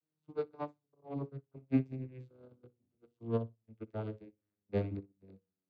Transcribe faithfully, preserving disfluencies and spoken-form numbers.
Totality. Then